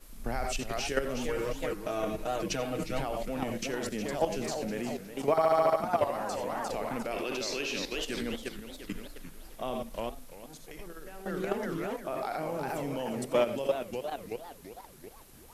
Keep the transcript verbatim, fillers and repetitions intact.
Perhaps you could share them with um, the gentleman from California who chairs the Intelligence Committee, who are talking about legislation, giving them, giving them, um, on this paper. Uh, I don't have a few moments, but I'd love that.